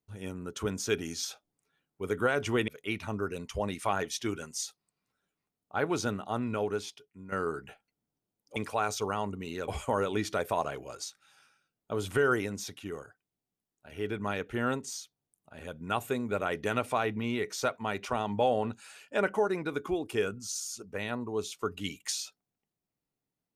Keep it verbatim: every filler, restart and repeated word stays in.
in the Twin Cities with a graduating of eight hundred twenty-five students. I was an unnoticed nerd in class around me, or at least I thought I was. I was very insecure. I hated my appearance. I had nothing that identified me except my trombone, and according to the cool kids, band was for geeks.